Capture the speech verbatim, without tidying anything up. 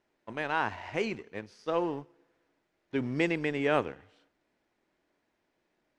Oh, man, I hate it, and so do many, many others.